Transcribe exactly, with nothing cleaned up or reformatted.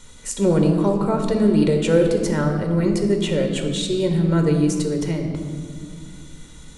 Next morning, Holcroft and Alida drove to town and went to the church which she and her mother used to attend.